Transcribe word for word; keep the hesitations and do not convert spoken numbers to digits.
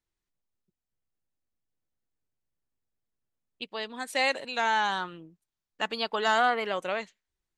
Y podemos hacer la, la piña colada de la otra vez.